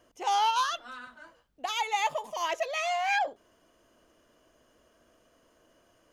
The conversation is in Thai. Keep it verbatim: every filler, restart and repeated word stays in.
เชิญได้แล้วเขาขอฉันแล้ว